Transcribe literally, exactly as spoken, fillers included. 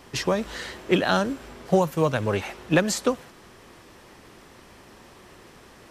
شوي. الآن هو في وضع مريح. لمسته